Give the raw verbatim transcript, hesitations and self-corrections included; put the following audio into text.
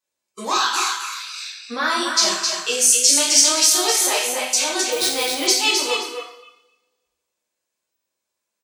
What? My job is to make the story so exciting that television and newspapers will